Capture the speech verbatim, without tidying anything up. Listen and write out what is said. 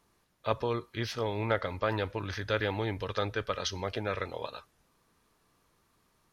Apple hizo una campaña publicitaria muy importante para su máquina renovada.